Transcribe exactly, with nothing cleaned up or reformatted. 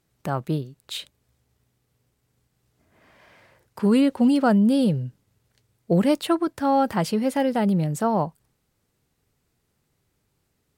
The beach. 구일공이 번님, 올해 초부터 다시 회사를 다니면서